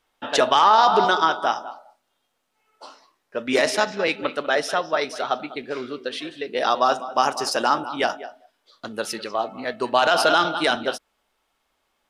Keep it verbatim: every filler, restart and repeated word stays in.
जवाब न आता। कभी ऐसा भी हुआ, एक मतलब ऐसा हुआ एक सहाबी के घर हुजूर तशरीफ ले गए, आवाज बाहर से सलाम किया, अंदर से जवाब नहीं आया, दोबारा सलाम किया, अंदर से